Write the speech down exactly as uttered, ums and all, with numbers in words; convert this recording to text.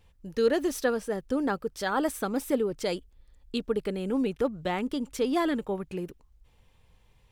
దురదృష్టవశాత్తు నాకు చాలా సమస్యలు వచ్చాయి, ఇప్పుడిక నేను మీతో బ్యాంకింగ్ చెయ్యాలనుకోవట్లేదు.